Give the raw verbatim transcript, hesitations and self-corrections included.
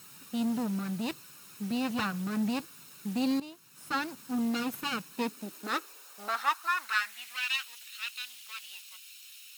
हिंदू मंदिर, बिरला मंदिर, दिल्ली सन् उन्नाइस सय तेत्तीस में महात्मा गांधी द्वारा उद्घाटन गरिएको